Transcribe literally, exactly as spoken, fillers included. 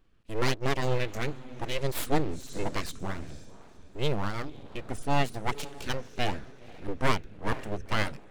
He might not only drink, but even swim in the best way. Meanwhile, he prefers the wretched camp fare and bread rubbed with garlic.